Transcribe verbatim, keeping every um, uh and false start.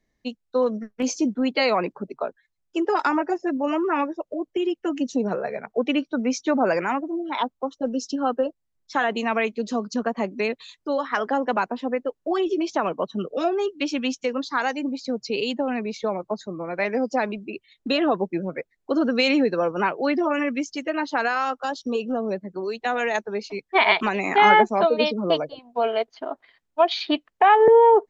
অতিরিক্ত বৃষ্টি দুইটাই অনেক ক্ষতিকর। কিন্তু আমার কাছে বললাম না, আমার কাছে অতিরিক্ত কিছুই ভালো লাগে না, অতিরিক্ত বৃষ্টিও ভালো লাগে না। আমার কাছে মনে হয় এক পশলা বৃষ্টি হবে, সারাদিন আবার একটু ঝকঝকা থাকবে, তো হালকা হালকা বাতাস হবে, তো ওই জিনিসটা আমার পছন্দ। অনেক বেশি বৃষ্টি, একদম সারাদিন বৃষ্টি হচ্ছে, এই ধরনের বৃষ্টি আমার পছন্দ না। তাইলে হচ্ছে আমি বি- বের হবো কিভাবে? কোথাও তো বেরই হইতে পারবো না। আর ওই ধরনের বৃষ্টিতে না সারা আকাশ মেঘলা হয়ে থাকে, ওইটা আবার এত বেশি, হ্যাঁ, মানে এটা আমার কাছে অত তুমি বেশি ভালো লাগে ঠিকই না। বলেছো। আমার শীতকাল